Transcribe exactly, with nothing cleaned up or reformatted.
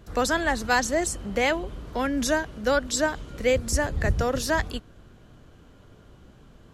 Posen les bases deu, onze, dotze, tretze, catorze i